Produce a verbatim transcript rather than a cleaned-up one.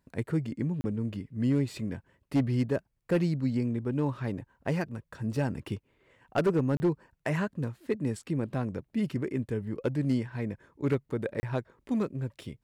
ꯑꯩꯈꯣꯏꯒꯤ ꯏꯃꯨꯡ ꯃꯅꯨꯡꯒꯤ ꯃꯤꯑꯣꯏꯁꯤꯡꯅ ꯇꯤ ꯚꯤ ꯗ ꯀꯔꯤꯕꯨ ꯌꯦꯡꯂꯤꯕꯅꯣ ꯍꯥꯏꯅ ꯑꯩꯍꯥꯛꯅ ꯈꯟꯖꯥꯟꯅꯈꯤ ꯑꯗꯨꯒ ꯃꯗꯨ ꯑꯩꯍꯥꯛꯅ ꯐꯤꯠꯅꯦꯁꯀꯤ ꯃꯇꯥꯡꯗ ꯄꯤꯈꯤꯕ ꯏꯟꯇꯔꯚ꯭ꯌꯨ ꯑꯗꯨꯅꯤ ꯍꯥꯏꯅ ꯎꯔꯛꯄꯗ ꯑꯩꯍꯥꯛ ꯄꯨꯡꯉꯛ-ꯉꯛꯈꯤ ꯫